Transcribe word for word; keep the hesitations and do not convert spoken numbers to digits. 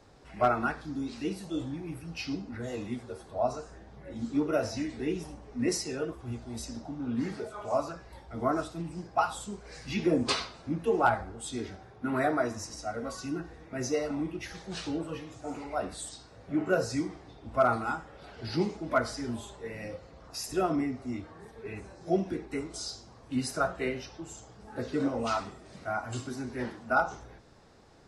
Guaraná, que desde dois mil e vinte e um já é livre da aftosa, e, e o Brasil, desde nesse ano, foi reconhecido como livre da aftosa. Agora nós temos um passo gigante, muito largo, ou seja, não é mais necessária a vacina, mas é muito dificultoso a gente controlar isso. E o Brasil, o Paraná, junto com parceiros é, extremamente é, competentes e estratégicos, aqui ao meu lado, a representante da